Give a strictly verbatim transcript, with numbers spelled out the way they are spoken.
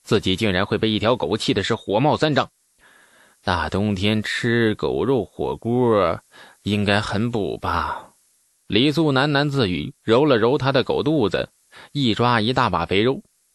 自己竟然会被一条狗气的是火冒三丈。大冬天吃狗肉火锅应该很补吧。李素喃喃自语，揉了揉他的狗肚子，一抓一大把肥肉。